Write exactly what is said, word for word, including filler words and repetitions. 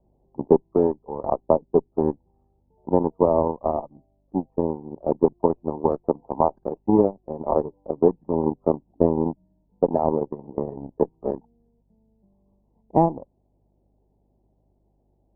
footprint or outside footprint. And then as well, um, featuring a good portion of work from Tomas Garcia, an artist originally from Spain, but now living in Pittsburgh. And